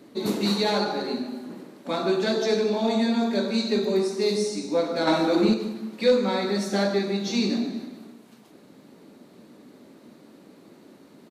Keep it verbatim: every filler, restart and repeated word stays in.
tutti gli alberi. Quando già germogliano, capite voi stessi, guardandoli, che ormai l'estate è vicina.